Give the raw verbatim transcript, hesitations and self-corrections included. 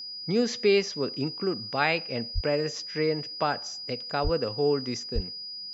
new space will include bike and pedestrian paths that cover the whole distance